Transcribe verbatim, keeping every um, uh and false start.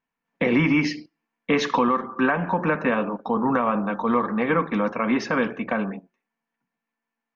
El iris es color blanco plateado con una banda color negro que lo atraviesa verticalmente.